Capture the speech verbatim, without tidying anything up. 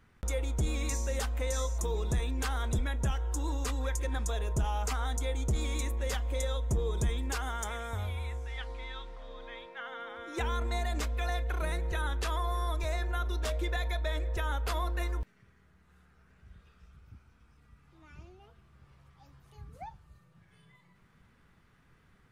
जेड़ी चीज ते आखे ओ खो लेना नी मैं डाकू एक नंबर दा हां जेड़ी चीज ते आखे ओ खो लेना यार मेरे निकले ट्रेंचां चों गेम ना तू देखी बैठ के बेंचां तो तेनू